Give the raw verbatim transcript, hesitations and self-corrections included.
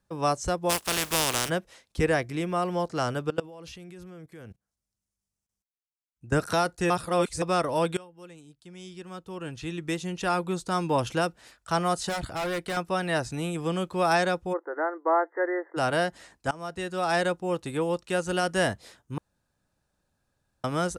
WhatsApp orqali bog'lanib, kerakli ma'lumotlarni bilib olishingiz mumkin. Diqqat, xabar ogoh bo'ling. ikki ming yigirma to'rtinchi yil beshinchi avgustdan boshlab Qanot Sharq aviakompaniyasining Vnukovo aeroportidan barcha reyslari Domodedovo aeroportiga o'tkaziladi.